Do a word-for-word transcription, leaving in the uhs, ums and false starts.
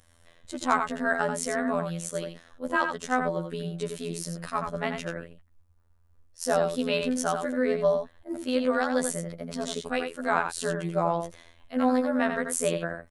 to talk to her unceremoniously without the trouble of being diffuse and complimentary. So he made himself agreeable, and Theodora listened until she quite forgot Sir Dugald, and only remembered Sabre,